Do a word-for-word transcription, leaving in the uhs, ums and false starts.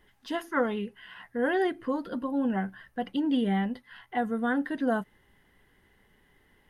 Jeffrey really pulled a boner, but in the end, everyone could love him.